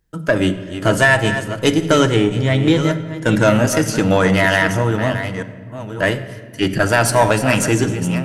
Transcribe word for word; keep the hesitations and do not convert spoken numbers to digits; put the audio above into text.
Tại vì thật ra thì editor thì như anh biết nhé, thường thường nó sẽ chỉ ngồi ở nhà làm thôi đúng không? Đấy thì thật ra so với ngành xây dựng